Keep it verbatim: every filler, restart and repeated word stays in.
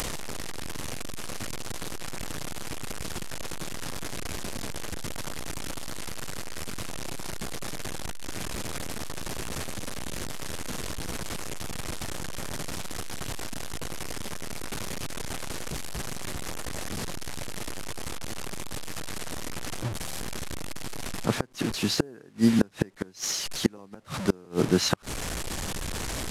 En fait, tu, tu sais, l'île ne fait que six kilomètres de, de circuit.